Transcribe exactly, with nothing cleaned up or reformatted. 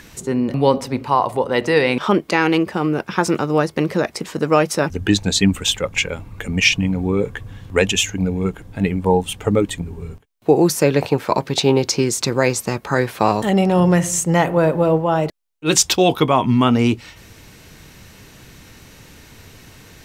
and want to be part of what they're doing. Hunt down income that hasn't otherwise been collected for the writer. The business infrastructure, commissioning a work, registering the work, and it involves promoting the work. We're also looking for opportunities to raise their profile. An enormous network worldwide. Let's talk about money